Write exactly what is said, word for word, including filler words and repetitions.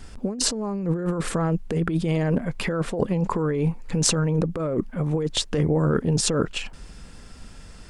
Once along the riverfront, they began a careful inquiry concerning the boat of which they were in search.